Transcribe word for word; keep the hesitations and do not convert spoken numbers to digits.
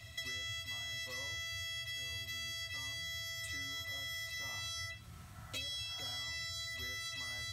with my bow till we come to a stop. Down with my